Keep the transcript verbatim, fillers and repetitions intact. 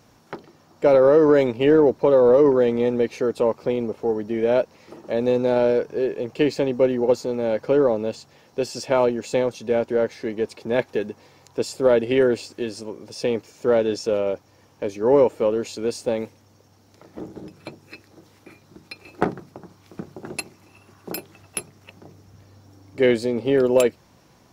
Got our O-ring here. We'll put our O-ring in, make sure it's all clean before we do that. And then uh, in case anybody wasn't uh, clear on this, this is how your sandwich adapter actually gets connected. This thread here is, is the same thread as, uh, as your oil filter, so this thing goes in here like